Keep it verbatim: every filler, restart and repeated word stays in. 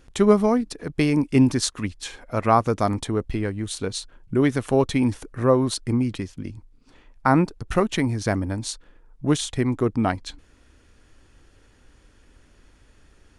To avoid being indiscreet uh, rather than to appear useless, Louis the fourteenth rose immediately, and, approaching His Eminence, wished him good night.